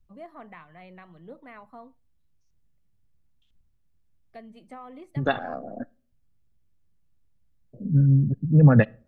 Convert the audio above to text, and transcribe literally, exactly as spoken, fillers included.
Có biết hòn đảo này nằm ở nước nào không? Cần chị cho list đáp án Dạ, không? ừm, nhưng mà để